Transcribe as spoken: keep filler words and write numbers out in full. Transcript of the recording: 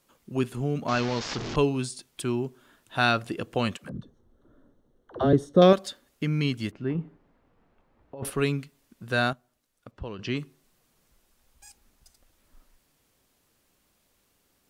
with whom I was supposed to have the appointment. I start immediately offering the apology.